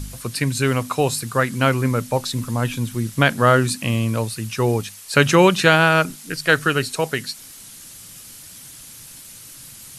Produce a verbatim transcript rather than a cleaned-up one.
for Tim Tszyu, and of course the great No Limit Boxing Promotions with Matt Rose and obviously George. So George, uh, let's go through these topics.